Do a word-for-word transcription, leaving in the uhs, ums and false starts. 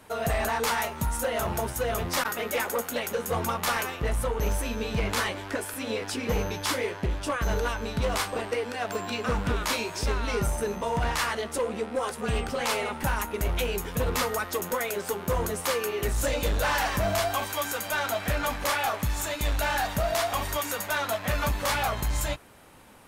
That I like, sell more, sell and chop, and got reflectors on my bike. That's so they see me at night, cause seeing Chi they be tripping, trying to lock me up, but they never get no conviction. Listen boy, I done told you once we ain't playing, I'm cocking and aim, finna blow out your brain, so go and say it and sing it live. I'm from Savannah and I'm proud, sing it live. I'm from Savannah and I'm proud, sing